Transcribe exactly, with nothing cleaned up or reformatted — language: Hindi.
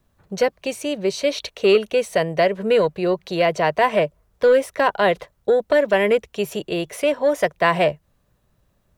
जब किसी विशिष्ट खेल के संदर्भ में उपयोग किया जाता है, तो इसका अर्थ ऊपर वर्णित किसी एक से हो सकता है।